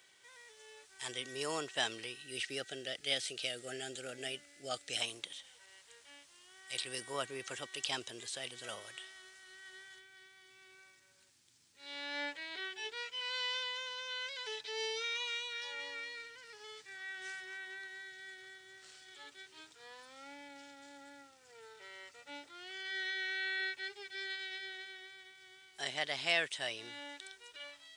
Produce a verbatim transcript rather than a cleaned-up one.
And in my own family, used to be up in the dressing care going on the road and I'd walk behind it. Actually we go out and we put up the camp on the side of the road. I had a hair time